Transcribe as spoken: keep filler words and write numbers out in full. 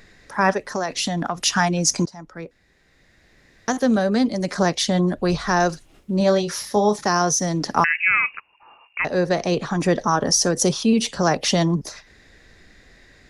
private collection of Chinese contemporary. At the moment in the collection, we have nearly four thousand art- over eight hundred artists. So it's a huge collection.